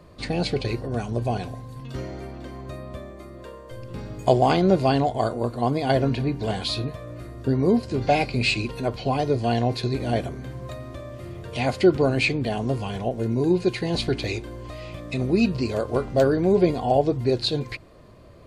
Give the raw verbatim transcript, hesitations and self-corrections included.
transfer tape around the vinyl. Align the vinyl artwork on the item to be blasted, remove the backing sheet and apply the vinyl to the item. After burnishing down the vinyl, remove the transfer tape and weed the artwork by removing all the bits and pieces.